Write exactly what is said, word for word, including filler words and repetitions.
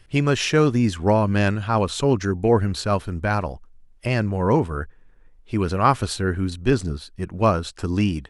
He must show these raw men how a soldier bore himself in battle, and, moreover, he was an officer whose business it was to lead.